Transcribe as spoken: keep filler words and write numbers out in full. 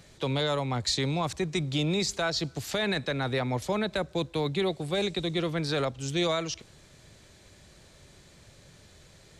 Το Μέγαρο Μαξίμου, αυτή την κοινή στάση που φαίνεται να διαμορφώνεται από τον κύριο Κουβέλη και τον κύριο Βενιζέλο, από τους δύο άλλους.